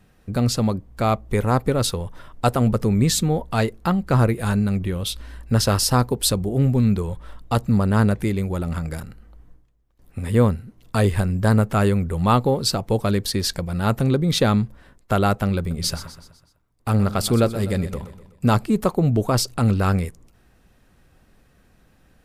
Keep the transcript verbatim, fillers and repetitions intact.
hanggang sa magkapira-piraso at ang bato mismo ay ang kaharian ng Diyos na sasakop sa buong mundo at mananatiling walang hanggan. Ngayon ay handa na tayong dumako sa Apokalipsis Kabanatang labing siyam, talatang labing isa. Ang nakasulat ay ganito, "Nakita kong bukas ang langit,